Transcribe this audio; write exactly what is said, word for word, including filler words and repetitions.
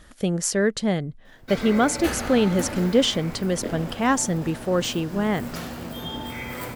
thing certain, that he must explain his condition to Miss Boncassen before she went.